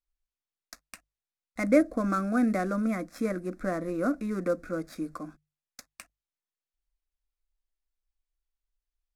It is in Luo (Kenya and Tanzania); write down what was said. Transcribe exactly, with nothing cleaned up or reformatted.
Adek kuom ang'wen ndalo mia achiel gi prariyo iyudo prochiko.